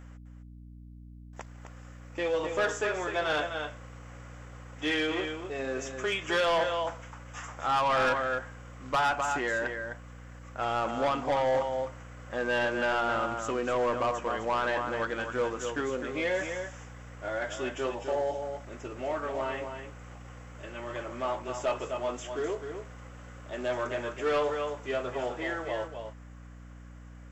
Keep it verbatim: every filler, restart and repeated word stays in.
Okay, well the first thing we're gonna do is pre-drill our box here, um, one hole, and then um, so we know we're about where we want it, and then we're gonna drill the screw into here, or actually drill the hole into the mortar line, and then we're gonna mount this up with one screw, and then we're gonna drill the other hole here. Well,